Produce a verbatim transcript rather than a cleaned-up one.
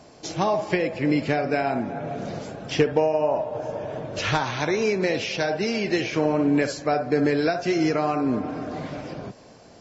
ها فکر می‌کردن که با تحریم شدیدشون نسبت به ملت ایران